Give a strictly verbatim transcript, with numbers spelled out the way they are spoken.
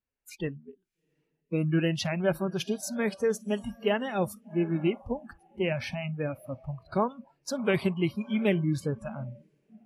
stellen will. Wenn du den Scheinwerfer unterstützen möchtest, melde dich gerne auf w w w punkt der scheinwerfer punkt com zum wöchentlichen E-Mail-Newsletter an.